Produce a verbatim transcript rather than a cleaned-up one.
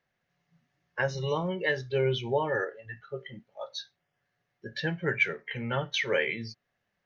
As long as there is water in the cooking pot, the temperature cannot rise